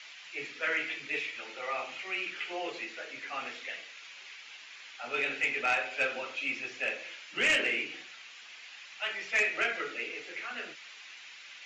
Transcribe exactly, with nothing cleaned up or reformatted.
is very conditional. There are three clauses that you can't escape. And we're going to think about uh, what Jesus said. Really, I can say it reverently, it's a kind of